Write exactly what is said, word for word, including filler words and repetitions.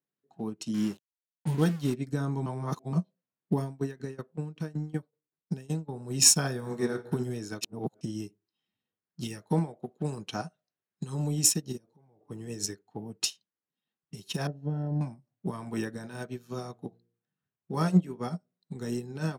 kkooti ye. Olwajja ebigambo Mwakumu, Wambuyaga yakunta nnyo naye ng'omuyise ayongera kunyweza kkooti ye. Gye yakoma okukunta n'omuyise gye yakoma okunyweza ekkooti. Ekyavaamu Wambuyaga n'abivaako. Wanjuba nga yenna